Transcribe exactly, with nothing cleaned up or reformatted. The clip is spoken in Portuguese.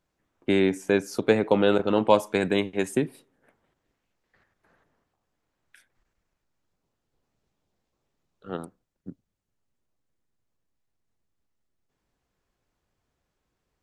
que você super recomenda que eu não posso perder em Recife? Ah,